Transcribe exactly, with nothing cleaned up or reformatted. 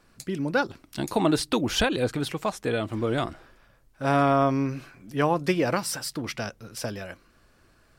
bilmodell. En kommande storsäljare, ska vi slå fast det redan från början? Um, ja, deras storsäljare.